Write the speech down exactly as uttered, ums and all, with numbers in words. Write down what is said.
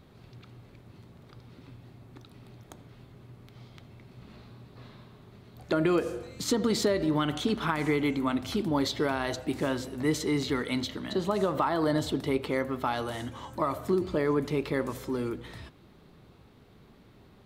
Don't do it. Simply said, you want to keep hydrated, you want to keep moisturized because this is your instrument. Just like a violinist would take care of a violin or a flute player would take care of a flute.